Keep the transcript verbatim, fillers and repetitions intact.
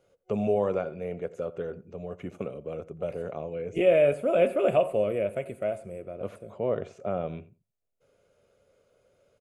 the more that name gets out there, the more people know about it, the better always. Yeah, it's really, it's really helpful. Yeah, thank you for asking me about it. Of too. course. Um,